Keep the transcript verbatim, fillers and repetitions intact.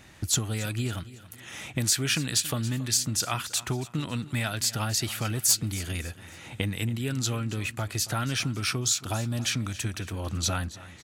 zu reagieren. Inzwischen ist von mindestens acht Toten und mehr als dreißig Verletzten die Rede. In Indien sollen durch pakistanischen Beschuss drei Menschen getötet worden sein.